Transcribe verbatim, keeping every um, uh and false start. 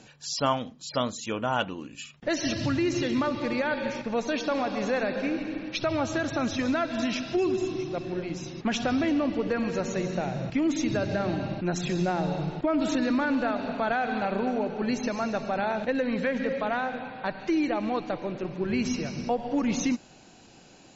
são sancionados. Esses polícias malcriados que vocês estão a dizer aqui estão a ser sancionados e expulsos da polícia. Mas também não podemos aceitar que um cidadão nacional, quando se lhe manda parar na rua, a polícia manda parar, ele, em vez de parar, atira a moto contra a polícia ou pura e simples